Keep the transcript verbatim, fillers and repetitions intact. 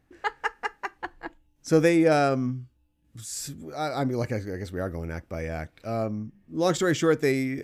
So they, um, I, I mean, like, I, I guess we are going act by act. Um, long story short, they